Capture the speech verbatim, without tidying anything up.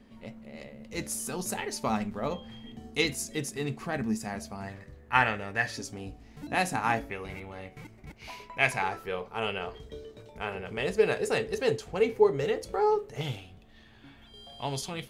It's so satisfying, bro. It's it's incredibly satisfying. I don't know. That's just me. That's how I feel anyway. That's how I feel. I don't know. I don't know, man. It's been a, it's like it's been twenty-four minutes, bro. Dang. Almost twenty-four.